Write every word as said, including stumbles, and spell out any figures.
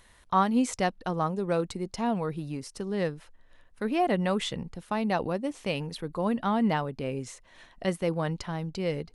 On he stepped along the road to the town where he used to live, for he had a notion to find out whether things were going on nowadays as they one time did.